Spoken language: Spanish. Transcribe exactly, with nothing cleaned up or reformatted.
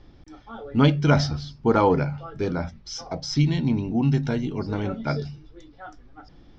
No hay trazas, por ahora, del ábside ni ningún detalle ornamental.